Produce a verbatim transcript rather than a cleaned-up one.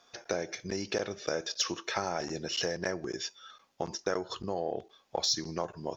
Rhedeg neu gerdded trwy'r cae yn y lle newydd, ond dewch nôl os yw'n ormod.